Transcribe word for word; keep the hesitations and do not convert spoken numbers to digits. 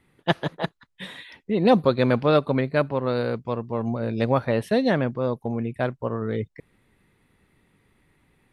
Y no, porque me puedo comunicar por, eh, por, por eh, lenguaje de señas, me puedo comunicar por... eh,